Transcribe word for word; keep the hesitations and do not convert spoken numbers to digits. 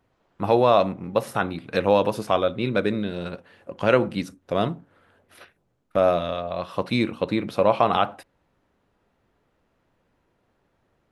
ما هو باصص على النيل، اللي هو باصص على النيل ما بين آه، القاهرة والجيزة، تمام. فخطير خطير بصراحة. أنا قعدت